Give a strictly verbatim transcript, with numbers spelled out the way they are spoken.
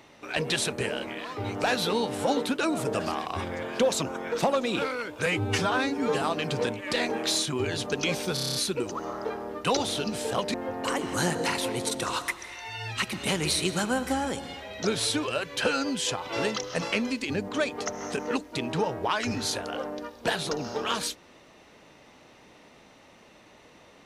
and disappeared. Basil vaulted over the bar. Dawson, follow me. They climbed down into the dank sewers beneath the saloon. Dawson felt it. My word, Basil, it's dark. I can barely see where we're going. The sewer turned sharply and ended in a grate that looked into a wine cellar. Basil grasped